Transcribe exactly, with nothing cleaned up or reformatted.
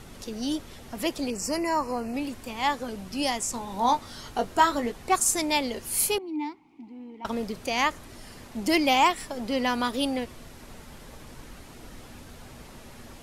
avec les honneurs militaires dus à son rang par le personnel féminin de l'armée de terre, de l'air, de la marine